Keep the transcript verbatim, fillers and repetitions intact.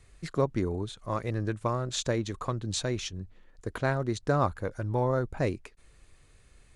These globules are in an advanced stage of condensation. The cloud is darker and more opaque.